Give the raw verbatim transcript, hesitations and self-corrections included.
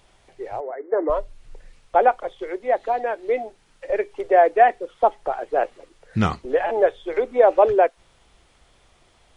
وإنما قلق السعودية كان من ارتدادات الصفقة أساسا. نعم. لأن السعودية ظلت